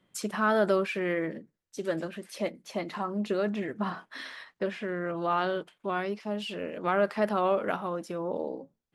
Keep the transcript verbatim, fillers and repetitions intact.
其他的都是基本都是浅浅尝辄止吧，就是玩玩一开始玩个开头，然后就